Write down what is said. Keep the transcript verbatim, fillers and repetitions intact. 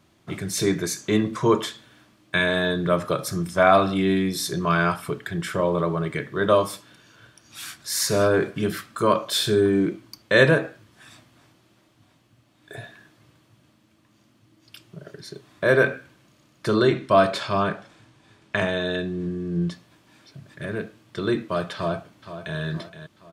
You can see this input, and I've got some values in my output control that I want to get rid of. So you've got to edit. Where is it? Edit, delete by type, and edit, delete by type, and, and